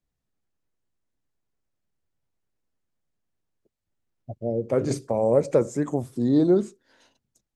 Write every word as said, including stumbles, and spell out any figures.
Está disposta, cinco filhos.